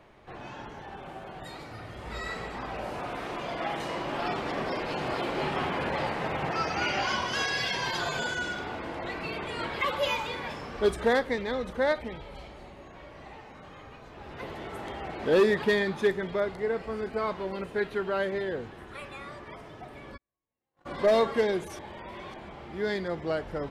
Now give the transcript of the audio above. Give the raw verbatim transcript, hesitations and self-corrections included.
It's cracking, now it's cracking. There you can, chicken butt. Get up on the top. I want a picture right here. Focus. You ain't no black coke.